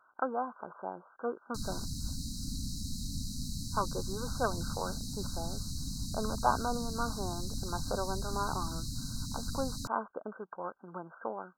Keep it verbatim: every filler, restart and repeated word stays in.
Oh, yes, I says, straight from France. I'll give you a shilling for it, he says, and with that money in my hand and my fiddle under my arm, I squeezed past the entry port and went ashore.